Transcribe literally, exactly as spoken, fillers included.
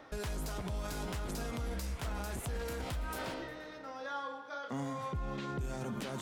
С тобой однажды мы просили.